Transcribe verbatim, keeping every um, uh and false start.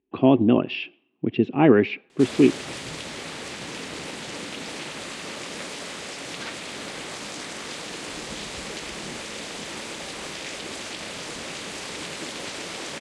called Millish, which is Irish for sweet.